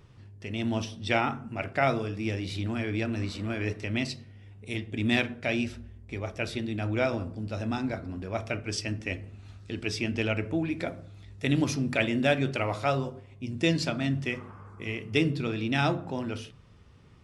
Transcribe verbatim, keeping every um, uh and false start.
Tenemos ya marcado el día diecinueve, viernes diecinueve de este mes, el primer C A I F que va a estar siendo inaugurado en Puntas de Mangas, donde va a estar presente el presidente de la República. Tenemos un calendario trabajado intensamente eh, dentro del I N A U con los